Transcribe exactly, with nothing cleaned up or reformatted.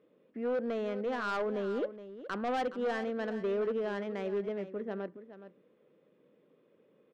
Pure నెయ్యి అండి, ఆవు నెయ్యి. అమ్మవారికి కానీ మనం దేవుడికి కానీ నైవేద్యం ఎప్పుడు సమర్పి